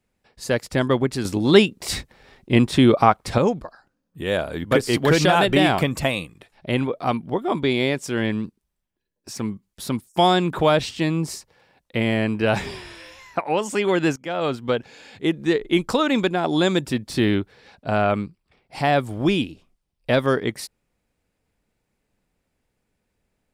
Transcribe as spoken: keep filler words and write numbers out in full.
Sextember, which is leaked into October. Yeah, but it could not be contained. And um, we're gonna be answering some some fun questions, and uh, we'll see where this goes, but it, the, including but not limited to, um, have we ever experienced